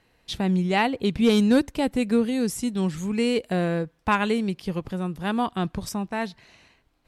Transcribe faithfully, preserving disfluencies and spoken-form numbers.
familiale. Et puis, il y a une autre catégorie aussi dont je voulais euh, parler, mais qui représente vraiment un pourcentage